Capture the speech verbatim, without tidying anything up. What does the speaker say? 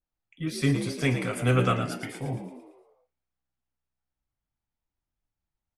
You seem to think I've never done this before.